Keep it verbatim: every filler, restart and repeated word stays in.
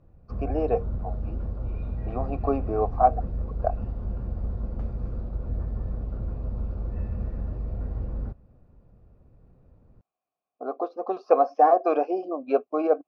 उसकी ले रही होंगी। यूं ही कोई बेवफा नहीं होता। मतलब कुछ न कुछ समस्याएं तो रही ही होंगी। अब कोई अब